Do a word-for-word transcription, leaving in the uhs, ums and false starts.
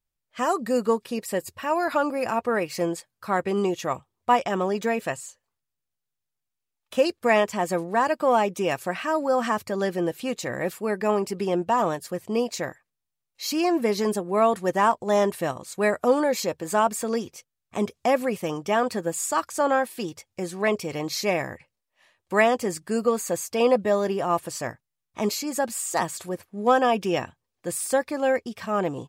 How Google Keeps Its Power-Hungry Operations Carbon Neutral by Emily Dreyfus. Kate Brandt has a radical idea for how we'll have to live in the future if we're going to be in balance with nature. She envisions a world without landfills, where ownership is obsolete, and everything down to the socks on our feet is rented and shared. Brandt is Google's sustainability officer, and she's obsessed with one idea, the circular economy,